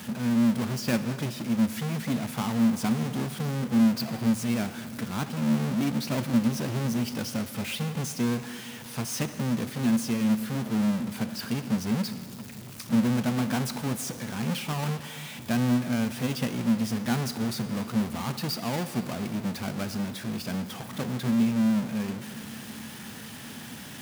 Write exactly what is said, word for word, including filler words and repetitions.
Ähm, du hast ja wirklich eben viel, viel Erfahrung sammeln dürfen und auch einen sehr geradlinigen Lebenslauf in dieser Hinsicht, dass da verschiedenste Facetten der finanziellen Führung vertreten sind. Und wenn wir da mal ganz kurz reinschauen, dann äh, fällt ja eben dieser ganz große Block Novartis auf, wobei eben teilweise natürlich dann Tochterunternehmen äh,